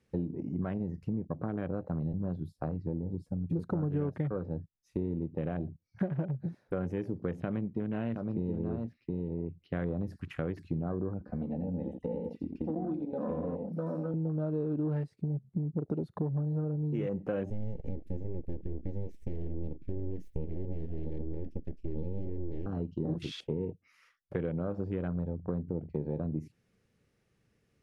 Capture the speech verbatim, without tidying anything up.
El- imagínense que mi papá, la verdad, también es muy asustado y suele asustar mucho ¿Es como con yo o las qué? cosas. Sí, literal. Entonces, supuestamente una vez que, una vez que, que habían escuchado es que una bruja caminando en el techo y que Uy, no, no, no, no me hable de brujas, es que me, me importan los cojones ahora y mismo. entonces, entonces mi papá empieza a escribir que este, que pequeño, ay, que yo no sé qué. Pero no, eso sí era mero cuento porque eso eran